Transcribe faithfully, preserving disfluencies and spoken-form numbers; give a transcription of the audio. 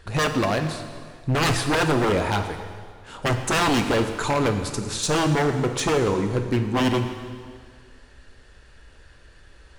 Headlines, "Nice weather we are having," or daily gave columns to the same old material you had been reading